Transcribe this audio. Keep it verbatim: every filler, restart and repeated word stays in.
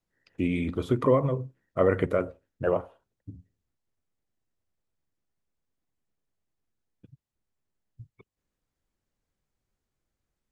y lo estoy probando a ver qué tal me va.